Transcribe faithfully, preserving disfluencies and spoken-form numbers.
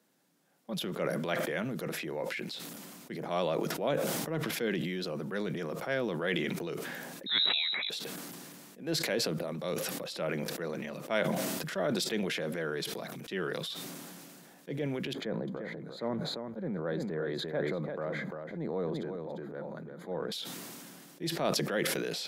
Once we've got our black down, we've got a few options. We can highlight with white, but I prefer to use either Brilliant Yellow Pale or Radiant Blue. In this case, I've done both by starting with Brilliant Yellow Pale to try and distinguish our various black materials. Again, we're just gently brushing this on, letting the raised areas catch on the brush, and the oils do the bulk of our blending for us. These parts are great for this,